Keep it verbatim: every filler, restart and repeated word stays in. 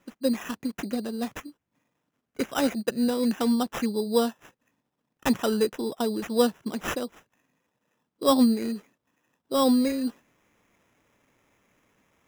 have been happy together, Letty, if I had but known how much you were worth, and how little I was worth myself. Oh me, oh me.